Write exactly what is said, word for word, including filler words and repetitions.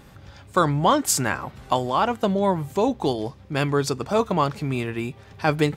For months now, a lot of the more vocal members of the Pokemon community have been